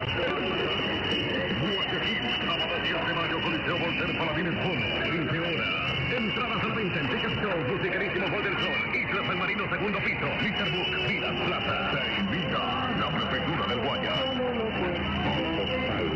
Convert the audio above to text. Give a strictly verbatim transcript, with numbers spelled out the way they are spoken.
Sábado diez de mayo, Coliseo Voltaire Paladines Ponce, quince horas. Entradas a la venta en Ticket Show, Musiquerísimo Gol del Sol, Isla San Marino, segundo piso, mister Book, Vidas Plaza. Te invita la Prefectura del Guayas.